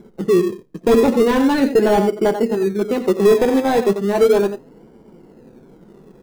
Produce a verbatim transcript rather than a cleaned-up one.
Así, estoy cocinando y estoy lavando platos al mismo tiempo. Si yo termino de cocinar y ya me